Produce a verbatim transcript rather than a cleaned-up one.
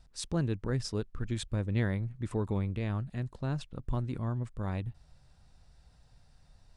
Splendid bracelet produced by veneering before going down and clasped upon the arm of bride.